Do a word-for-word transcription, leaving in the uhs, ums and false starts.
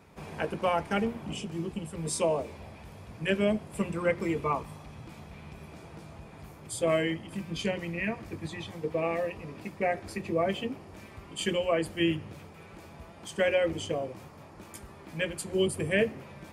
At the bar cutting, you should be looking from the side, never from directly above. So if you can show me now the position of the bar in a kickback situation, it should always be straight over the shoulder, never towards the head,